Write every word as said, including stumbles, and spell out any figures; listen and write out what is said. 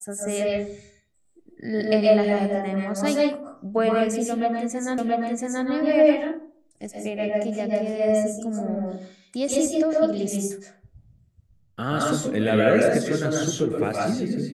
a hacer en la que tenemos ahí. Bueno, si lo metes en la, lo metes en la nevera, espera que ya quede así como tiesito y listo. Ah, la verdad es que suena súper fácil.